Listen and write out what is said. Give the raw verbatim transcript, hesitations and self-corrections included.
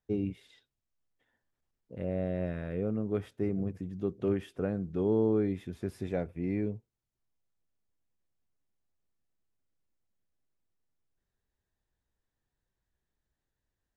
É, eu não gostei muito de Doutor Estranho dois, não sei se você já viu.